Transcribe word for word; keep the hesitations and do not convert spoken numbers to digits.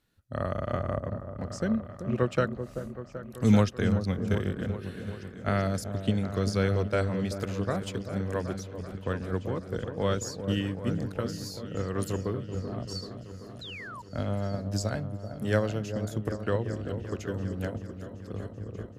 Максим Журавчак. Ви можете його знайти спокійненько за його тегом містер Журавчик. Він робить прикольні роботи. Ось, і він якраз розробив для нас дизайн. Я вважаю, що він супер кльовий, я хочу його міняти.